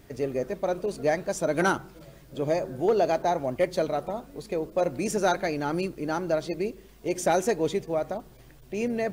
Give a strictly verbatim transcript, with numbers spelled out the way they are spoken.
Jail गए थे, परंतु उस गैंग का सरगना जो है वो लगातार वांटेड चल रहा था। उसके ऊपर बीस हजार का इनामी इनाम राशि भी एक साल से घोषित हुआ था। टीम ने